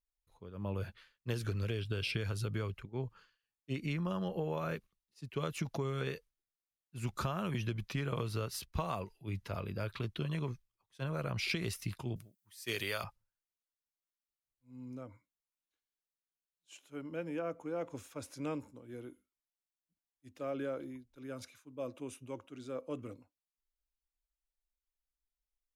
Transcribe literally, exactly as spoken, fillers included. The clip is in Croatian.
da malo je nezgodno reći da je Šeha zabio autogol. I imamo ovaj situaciju koju je Zukanović debitirao za Spal u Italiji. Dakle, to je njegov, ako se ne varam, šesti klub u seriji A. Da. Što je meni jako, jako fascinantno, jer Italija i italijanski fudbal, to su doktori za odbranu.